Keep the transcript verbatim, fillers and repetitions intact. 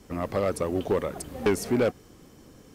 ngaphakathi akukho right. Sifila